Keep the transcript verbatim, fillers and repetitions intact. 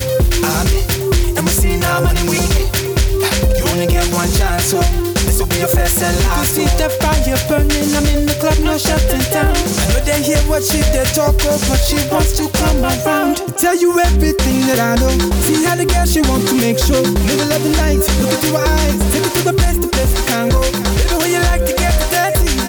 I'm it. And we see now money we get. You only get one chance, so this will be your first and last. You see the fire burning, I'm in the club, no shutting down. I know they hear what she they talk of, but she wants to come around. I tell you everything that I know. See how the girl she wants to make sure. Middle of the night, look into her eyes, take it to the place, the place we can go. Baby, when you like to get dirty,